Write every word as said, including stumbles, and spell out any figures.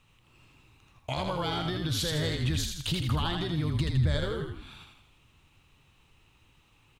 arm around him to say, hey, just keep grinding, you'll get better?